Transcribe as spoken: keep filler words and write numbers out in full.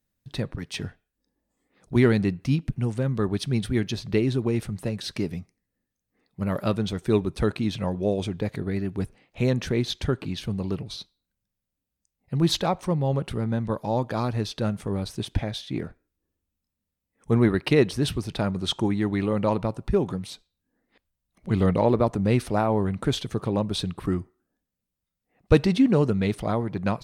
temperature. We are into deep November, which means we are just days away from Thanksgiving, when our ovens are filled with turkeys and our walls are decorated with hand-traced turkeys from the Littles. And we stop for a moment to remember all God has done for us this past year. When we were kids, this was the time of the school year we learned all about the Pilgrims. We learned all about the Mayflower and Christopher Columbus and crew. But did you know the Mayflower did not